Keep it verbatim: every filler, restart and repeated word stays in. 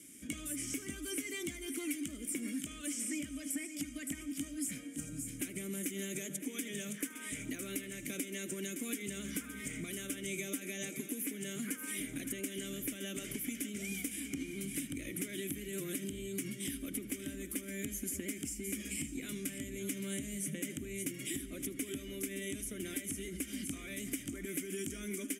Agamazina gatukolera nabangana kabina kona kolina bana banega bagala kukufuna atenga nabafala bakufitina. Get ready for the one you otukula bikore so sexy yambale binyuma ese kwidi otukula mubere yo so nice. Alright, ready for the jungle.